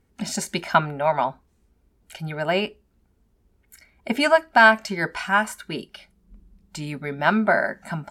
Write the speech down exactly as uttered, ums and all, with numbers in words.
It's just become normal. Can you relate? If you look back to your past week, do you remember completely